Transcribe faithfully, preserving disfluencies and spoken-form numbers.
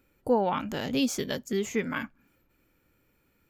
过往的历史的资讯嘛。